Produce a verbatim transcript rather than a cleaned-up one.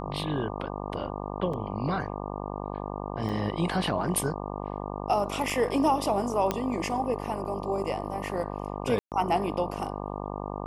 日本的动漫，呃，樱桃小丸子。呃，它是樱桃小丸子吧？我觉得女生会看的更多一点，但是这个话男女都看。